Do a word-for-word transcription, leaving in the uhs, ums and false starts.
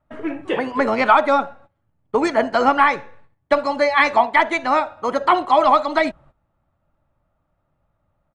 Mày mày còn nghe rõ chưa? Tôi quyết định từ hôm nay trong công ty ai còn cá chết nữa, tôi sẽ tống cổ ra khỏi công ty.